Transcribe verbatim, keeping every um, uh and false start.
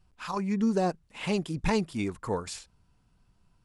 How you do that hanky-panky, of course.